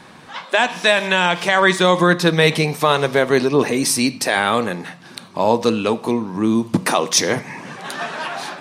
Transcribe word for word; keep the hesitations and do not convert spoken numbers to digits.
That then uh, carries over to making fun of every little hayseed town and all the local rube culture.